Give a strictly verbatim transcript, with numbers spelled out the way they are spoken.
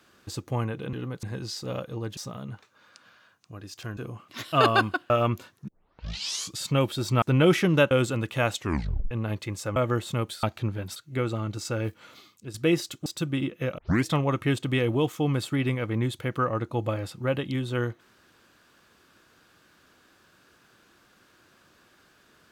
disappointed and admits his uh, illegitimate son, what he's turned to. Um, um, Snopes is not the notion that those and the Castro in nineteen seventy. However, Snopes is not convinced. Goes on to say, is based to be a, based on what appears to be a willful misreading of a newspaper article by a Reddit user.